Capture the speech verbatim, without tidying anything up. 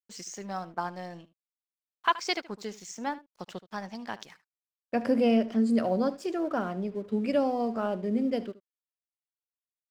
수 있으면 나는 확실히 고칠 수 있으면 더 좋다는 생각이야. 그러니까 그게 단순히 언어 치료가 아니고 독일어가 느는데도